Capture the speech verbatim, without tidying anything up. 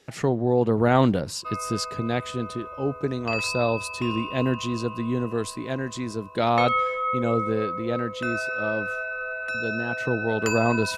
natural world around us. It's this connection to opening ourselves to the energies of the universe, the energies of God, you know, the, the energies of the natural world around us